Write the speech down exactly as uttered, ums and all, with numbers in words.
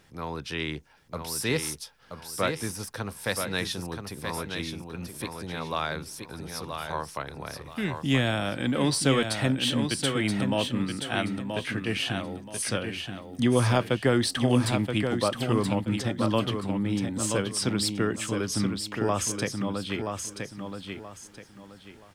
technology obsessed, obsessed, but there's this kind of fascination with technology infecting our lives in a sort of horrifying way. Hmm. Yeah, and also yeah, a tension also between the modern and the, the traditional. The so traditional. You will have a ghost haunting people, but through a modern technological means. So it's sort of spiritualism plus technology.